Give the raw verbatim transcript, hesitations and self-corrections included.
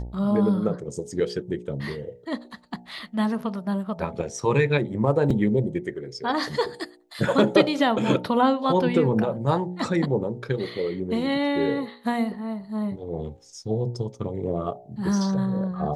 で、なんとか卒業してできたんで。なるほど、なるほど。だからそれがいまだに夢に出てくるんですよ。本当にじゃあもうトラウマというか。本当に何回も何回もこう夢に出てきて、えー、はいはいはい。もう相当トラウマでしたね。